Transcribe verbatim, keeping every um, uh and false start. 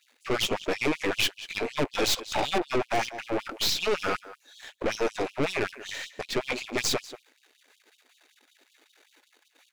personal behaviors can help us all go back to work sooner rather than later until we can get some